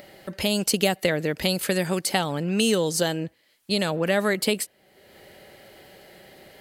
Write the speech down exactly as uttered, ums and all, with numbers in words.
They're paying to get there. They're paying for their hotel and meals and, you know, whatever it takes.